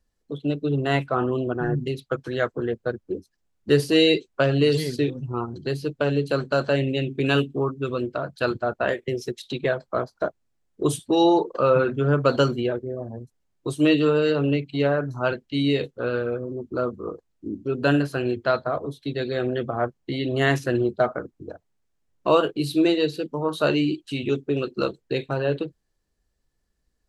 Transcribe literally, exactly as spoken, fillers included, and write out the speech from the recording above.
उसने कुछ नए कानून बनाए हम्म, थे इस प्रक्रिया को लेकर के। जैसे पहले जी से, जी। हाँ, जैसे पहले चलता था इंडियन पिनल कोड जो बनता चलता था एटीन सिक्सटी के आसपास था, उसको अ, हम्म, जो है बदल दिया गया है। उसमें जो है हमने किया है भारतीय अ, मतलब जो दंड संहिता था उसकी जगह हमने भारतीय न्याय संहिता कर दिया। और इसमें जैसे बहुत सारी चीजों पे मतलब देखा जाए तो